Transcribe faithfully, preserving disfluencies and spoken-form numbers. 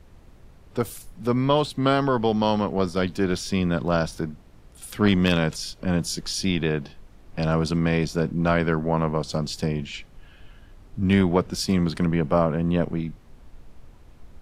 The f the most memorable moment was I did a scene that lasted three minutes and it succeeded, and I was amazed that neither one of us on stage knew what the scene was going to be about, and yet we